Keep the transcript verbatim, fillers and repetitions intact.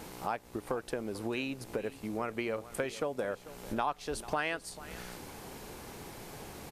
I refer to them as weeds, but if you want to be official, they're noxious plants.